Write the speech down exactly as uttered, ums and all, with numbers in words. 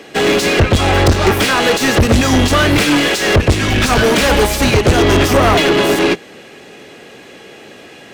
If knowledge is the new money, I won't ever see another drop.